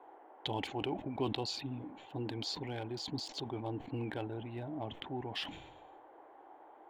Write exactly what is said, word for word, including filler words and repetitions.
Dort wurde Ugo Dossi von dem Surrealismus zugewandten Galleria Arturos